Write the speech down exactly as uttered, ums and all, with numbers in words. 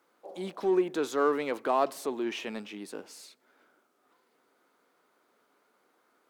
equally deserving of God's solution in Jesus.